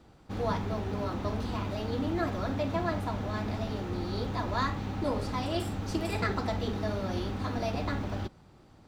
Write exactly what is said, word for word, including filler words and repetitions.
ปวดหน่วงๆตรงแขนอะไรนี้นิดหน่อยแต่ว่ามันเป็นแค่วันสองวันอะไรอย่างนี้แต่ว่าหนูใช้ชีวิตได้ตามปกติเลยทำอะไรได้ตามปกติ